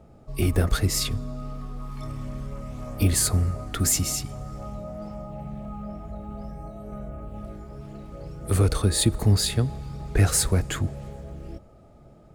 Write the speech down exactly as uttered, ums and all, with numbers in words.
et d'impressions. Ils sont tous ici. Votre subconscient perçoit tout.